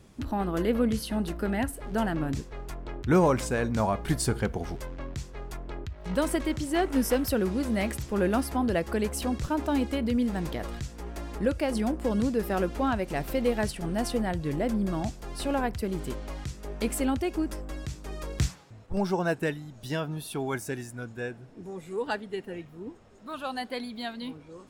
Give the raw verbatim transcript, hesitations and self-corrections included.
Prendre l'évolution du commerce dans la mode. Le wholesale n'aura plus de secret pour vous. Dans cet épisode, nous sommes sur le Who's Next pour le lancement de la collection Printemps-été deux mille vingt-quatre. L'occasion pour nous de faire le point avec la Fédération nationale de l'habillement sur leur actualité. Excellente écoute! Bonjour Nathalie, bienvenue sur Wholesale is not dead. Bonjour, ravi d'être avec vous. Bonjour Nathalie, bienvenue. Bonjour.